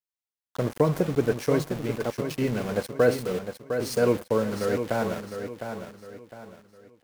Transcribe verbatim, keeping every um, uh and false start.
Confronted with the choice between cappuccino and espresso, he settled for an Americano.